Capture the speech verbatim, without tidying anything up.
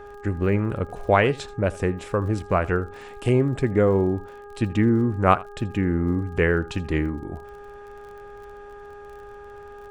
Dribbling a quiet message from his bladder, came to go, to do, not to do, there to do.